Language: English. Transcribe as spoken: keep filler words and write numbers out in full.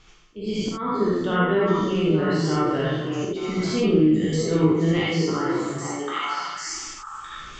It is part of the divergent universe saga, which continued until the next life.